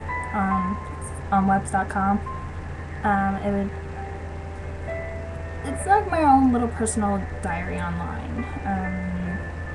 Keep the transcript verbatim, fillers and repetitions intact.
um, on webs dot com. Um, it would, it's like my own little personal diary online. Um,